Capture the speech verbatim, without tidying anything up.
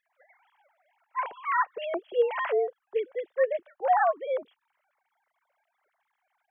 This is for the twelve inch.